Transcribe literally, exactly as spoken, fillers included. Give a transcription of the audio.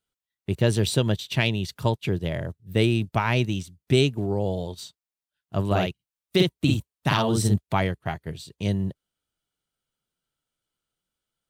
because there's so much Chinese culture there, they buy these big rolls of like fifty thousand firecrackers in